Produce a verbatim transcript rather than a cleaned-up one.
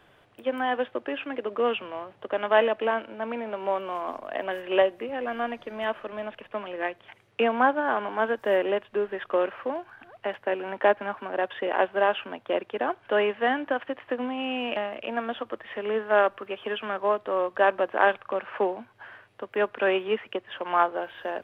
για να ευαισθητοποιήσουμε και τον κόσμο. Το καρναβάλι απλά να μην είναι μόνο ένα γλέντι, αλλά να είναι και μια αφορμή να σκεφτούμε λιγάκι. Η ομάδα ονομάζεται Let's Do This Κόρφου. Στα ελληνικά την έχουμε γράψει «Ας δράσουμε Κέρκυρα». Το event αυτή τη στιγμή είναι μέσω από τη σελίδα που διαχειρίζομαι εγώ, το Garbage Art Κορφού, το οποίο προηγήθηκε της ομάδας